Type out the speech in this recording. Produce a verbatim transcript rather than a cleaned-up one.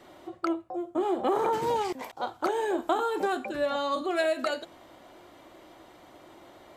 あ、あ、だってな、これ、なんか